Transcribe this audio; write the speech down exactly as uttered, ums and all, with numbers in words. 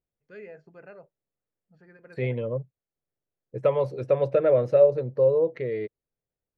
historia, es súper raro. No sé qué te parece a Sí, ti. ¿no? Estamos, estamos tan avanzados en todo que